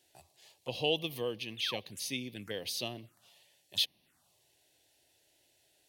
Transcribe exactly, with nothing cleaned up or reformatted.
Behold, the virgin shall conceive and bear a son,